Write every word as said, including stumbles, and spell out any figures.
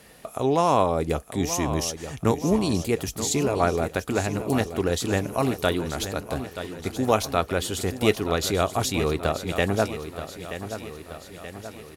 laaja kysymys. No uniin tietysti sillä lailla, että kyllähän unet tulee silleen alitajunnasta, että ne kuvastaa kyllä tietynlaisia asioita, mitä ne välttämättä.